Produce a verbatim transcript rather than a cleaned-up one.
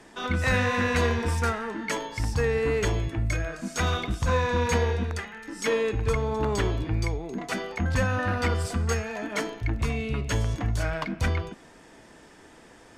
And some say that some say they don't know just where it's at.